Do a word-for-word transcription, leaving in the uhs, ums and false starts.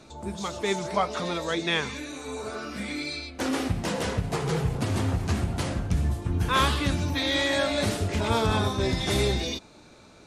This is my favorite part coming up right now. I can feel it coming in.